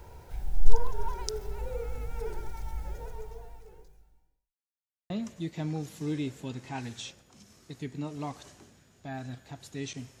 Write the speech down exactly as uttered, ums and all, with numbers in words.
You can move freely for the carriage. It is not locked by the cap station.